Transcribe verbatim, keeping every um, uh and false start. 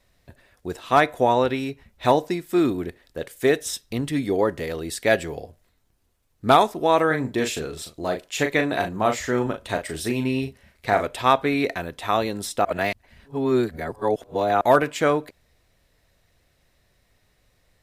with high-quality, healthy food that fits into your daily schedule. Mouth-watering dishes like chicken and mushroom tetrazzini, cavatappi and Italian style artichoke,